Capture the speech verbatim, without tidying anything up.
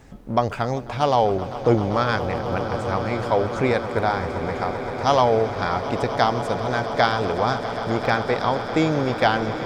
บางครั้งถ้าเราตึงมากเนี่ยมันอาจจะทำให้เขาเครียดก็ได้ถูกไหมครับถ้าเราหากิจกรรมสันทนาการหรือว่ามีการไปเอาท์ติ้งมีการ